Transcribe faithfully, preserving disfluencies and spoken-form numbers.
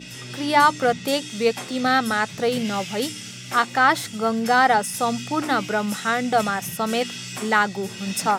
क्रिया प्रत्येक व्यक्तिमा मात्रै नभई आकाशगङ्गा र सम्पूर्ण ब्रह्माण्डमा समेत लागु हुन्छ।